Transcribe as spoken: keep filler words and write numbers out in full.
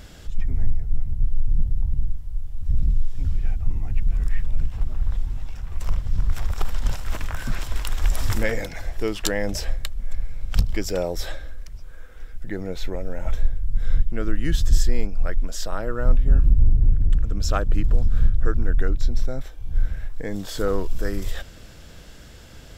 There's too many of them. I think we'd have a much better shot if there weren't so many of them. Man, those Grands gazelles are giving us a run around. You know, they're used to seeing like Maasai around here, the Maasai people herding their goats and stuff. And so they